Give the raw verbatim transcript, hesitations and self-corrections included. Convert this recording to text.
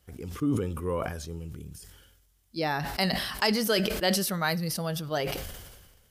like improve and grow as human beings. Yeah. And I just like, that just reminds me so much of like